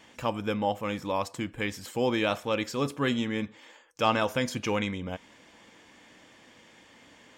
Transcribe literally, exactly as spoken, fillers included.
covered them off on his last two pieces for The Athletic. So let's bring him in. Darnell, thanks for joining me, mate.